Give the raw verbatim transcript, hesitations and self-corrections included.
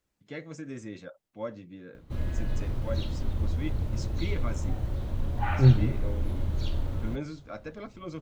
O que é que você deseja? Pode vir, você, você pode possuir? Isso cria vazio. Isso cria, Uhum. é um- pelo menos até pela filosofia